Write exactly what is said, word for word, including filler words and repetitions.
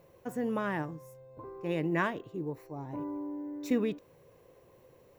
thousand miles, day and night he will fly, to return